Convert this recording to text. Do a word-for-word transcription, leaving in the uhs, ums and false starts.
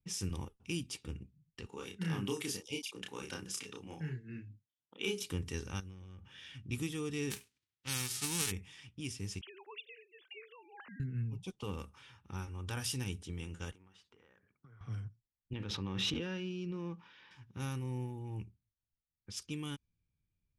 S の H 君って子がいた、あの同級生の H 君って子がいたんですけども、うんうん、H 君って、あの、陸上で、あのすごいいい成績を残してるんですけれども、うん、ちょっと、あの、だらしない一面がありまして、はいはい、なんかその試合の、あの、隙間